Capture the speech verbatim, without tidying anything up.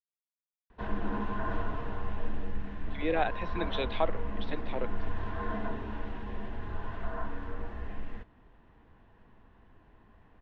كبيرة هتحس انك مش هتتحرك، مش هتتحرك.